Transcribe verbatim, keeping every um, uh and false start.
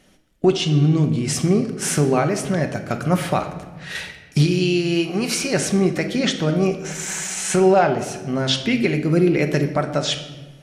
Очень многие СМИ ссылались на это как на факт. И не все СМИ такие, что они ссылались на Шпигель и говорили, это репортаж